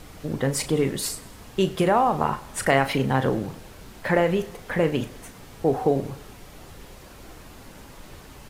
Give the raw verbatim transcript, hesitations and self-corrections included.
Ordens grus. I grava ska jag finna ro. Klevit, klevit och ho.